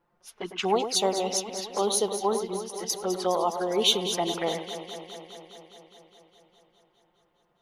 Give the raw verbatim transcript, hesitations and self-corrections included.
The Joint Service Explosive Ordnance Disposal Operations Center.